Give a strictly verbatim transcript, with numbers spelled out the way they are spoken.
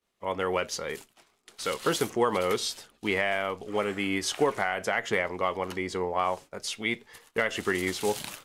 on their website. So first and foremost, we have one of these score pads. I actually haven't got one of these in a while. That's sweet. They're actually pretty useful.